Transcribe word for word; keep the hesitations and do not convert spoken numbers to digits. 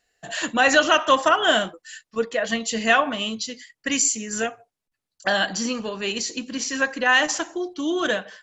Mas eu já estou falando, porque a gente realmente precisa uh, desenvolver isso e precisa criar essa cultura